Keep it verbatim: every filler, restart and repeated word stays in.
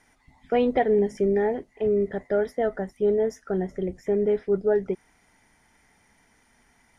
Fue internacional en catorce ocasiones con la selección de fútbol de Chile.